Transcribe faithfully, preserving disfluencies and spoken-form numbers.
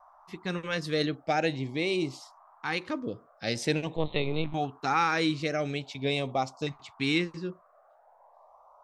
ficando mais velho para de vez, aí acabou. Aí você não consegue nem voltar e geralmente ganha bastante peso.